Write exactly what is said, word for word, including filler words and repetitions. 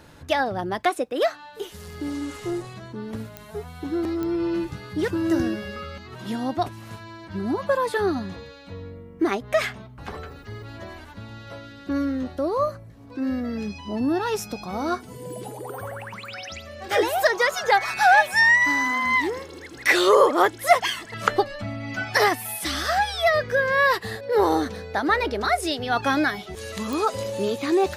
今日は任せてよ。よっと。やば、ノーブラじゃん。まあいっか。うーんとうんオムライスとか。くっそ女子じゃはず。こっつほっ、最悪。もう玉ねぎマジ意味わかんない。お、見た目可